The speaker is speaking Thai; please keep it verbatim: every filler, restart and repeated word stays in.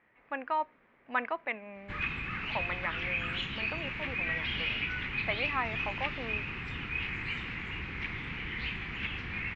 มันก็มันก็เป็นของมันอย่างนึงมันก็มีข้อดีของมันอย่างนึงแต่ที่ไทยเขาก็คือ